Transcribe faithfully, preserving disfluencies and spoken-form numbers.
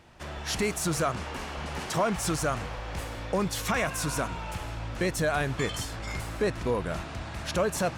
Steht zusammen, träumt zusammen und feiert zusammen. Bitte ein Bit. Bitburger. Stolzer